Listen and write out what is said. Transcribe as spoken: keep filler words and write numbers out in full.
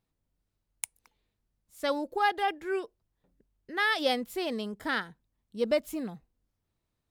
Sɛ wo kuada duru na yɛntee ne nka a, yɛbɛti no.